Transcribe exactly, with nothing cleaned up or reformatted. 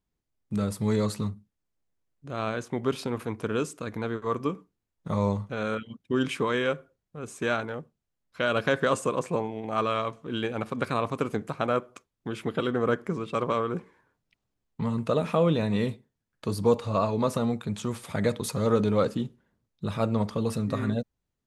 ده اسمه ايه اصلا؟ ده اسمه بيرسون اوف انترست، اجنبي برضه. اه. آه، طويل شويه بس يعني أهو. خ- انا خايف يأثر اصلا على اللي انا داخل على فتره امتحانات، مش مخليني مركز، مش عارف اعمل ايه. ما انت لا، حاول يعني ايه تظبطها، او مثلا ممكن تشوف حاجات قصيرة دلوقتي لحد ما تخلص مم. امتحانات.